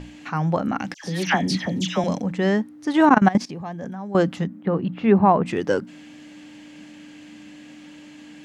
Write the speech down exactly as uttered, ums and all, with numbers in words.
韩文嘛，可是翻成中文，我觉得这句话还蛮喜欢的。然后我也觉得有一句话，我觉得